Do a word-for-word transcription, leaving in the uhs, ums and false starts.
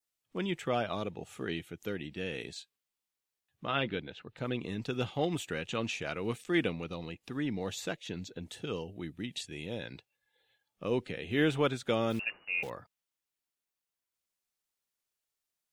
when you try Audible free for thirty days. My goodness, we're coming into the home stretch on Shadow of Freedom with only three more sections until we reach the end. Okay, here's what has gone before.